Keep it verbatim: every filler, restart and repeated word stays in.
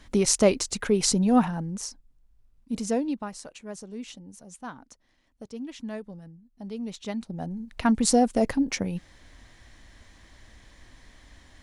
the estate decrease in your hands. It is only by such resolutions as that that English noblemen and English gentlemen can preserve their country.